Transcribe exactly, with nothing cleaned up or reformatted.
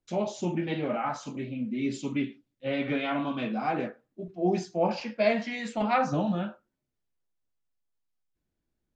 só sobre melhorar, sobre render, sobre é, ganhar uma medalha, o, o esporte perde sua razão, né?